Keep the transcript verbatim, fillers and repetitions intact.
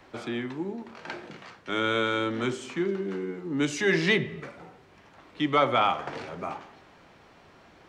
Asseyez-vous. Euh, monsieur... Monsieur Gib, qui bavarde là-bas.